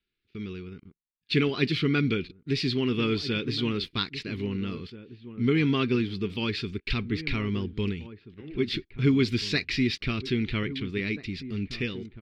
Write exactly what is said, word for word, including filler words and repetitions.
familiar with it. Do you know what I just remembered? This is one of those. Uh, this is one of those facts that everyone knows. Miriam Margolyes was the voice of the Cadbury's Caramel Bunny, which who was the sexiest cartoon character of the eighties until